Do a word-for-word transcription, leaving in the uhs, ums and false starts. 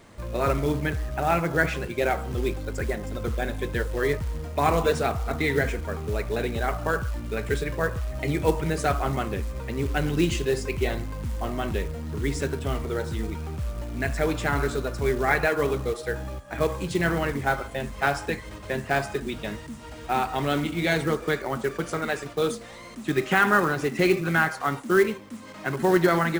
a lot of movement, and a lot of aggression that you get out from the week. So that's, again, it's another benefit there for you. Bottle this up, not the aggression part, the like letting it out part, the electricity part, and you open this up on Monday, and you unleash this again on Monday to reset the tone for the rest of your week. And that's how we challenge ourselves. That's how we ride that roller coaster. I hope each and every one of you have a fantastic, fantastic weekend. Uh, I'm going to mute you guys real quick. I want you to put something nice and close to the camera. We're going to say, take it to the max on three. And before we do, I want to give